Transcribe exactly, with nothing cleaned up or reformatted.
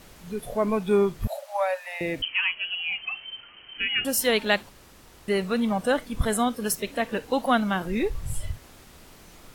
deux trois mots de pourquoi les... Je suis avec la des bonimenteurs qui présentent le spectacle Au coin de ma rue.